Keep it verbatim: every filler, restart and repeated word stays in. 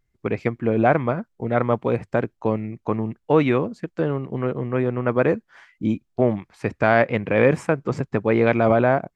Por ejemplo, el arma, un arma puede estar con, con un hoyo, ¿cierto? En un, un- un hoyo en una pared y ¡pum! Se está en reversa, entonces te puede llegar la bala